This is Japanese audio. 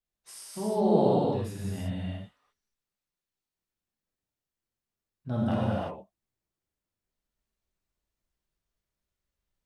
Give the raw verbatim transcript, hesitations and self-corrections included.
そうですね。なんだろう。